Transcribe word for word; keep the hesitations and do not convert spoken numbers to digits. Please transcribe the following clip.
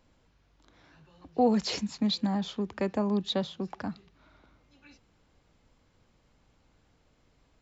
очень смешная шутка это лучшая шутка